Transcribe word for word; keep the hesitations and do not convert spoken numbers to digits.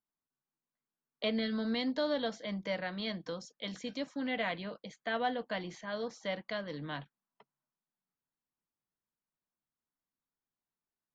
En el momento de los enterramientos, el sitio funerario estaba localizado cerca del mar.